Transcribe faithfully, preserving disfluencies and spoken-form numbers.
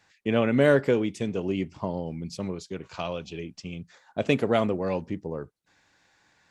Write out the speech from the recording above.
You know, in America, we tend to leave home and some of us go to college at eighteen. I think around the world, people are